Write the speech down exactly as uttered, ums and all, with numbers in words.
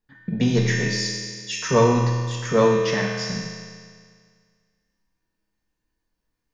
Beatrice Strode Strode Jackson.